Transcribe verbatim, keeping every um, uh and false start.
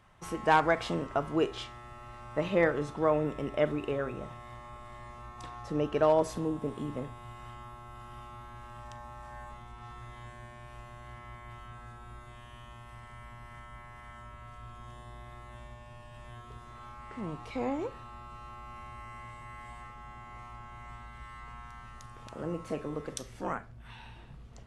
direction of which the hair is growing in every area to make it all smooth and even. Okay. Let me take a look at the front.